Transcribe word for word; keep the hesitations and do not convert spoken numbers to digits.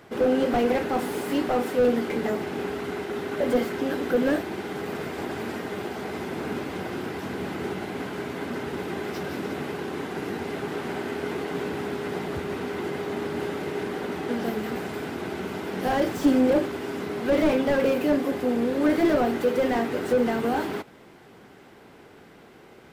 അപ്പോൾ ഈ ഭയങ്കര പഫി പഫി വന്നിട്ടുണ്ടാവും. അപ്പോൾ ജസ്റ്റ് നമുക്കൊന്ന് ചിഹ്നം ഇവിടെ രണ്ടവിടേക്ക് നമുക്ക് കൂടുതൽ വൈക്കറ്റ് ഉണ്ടാവുക.